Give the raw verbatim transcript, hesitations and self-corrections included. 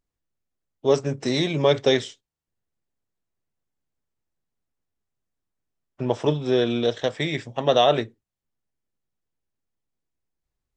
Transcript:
وزن التقيل مايك تايسون. المفروض الخفيف محمد علي.